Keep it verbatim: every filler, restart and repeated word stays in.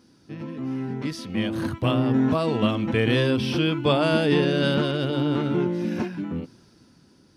И смех пополам перешибая.